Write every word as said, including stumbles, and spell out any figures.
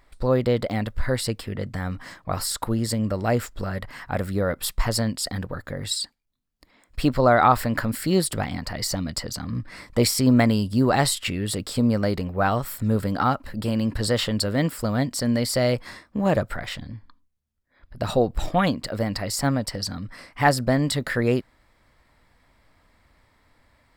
exploited and persecuted them while squeezing the lifeblood out of Europe's peasants and workers. People are often confused by anti-Semitism. They see many U S Jews accumulating wealth, moving up, gaining positions of influence, and they say, what oppression? But the whole point of anti-Semitism has been to create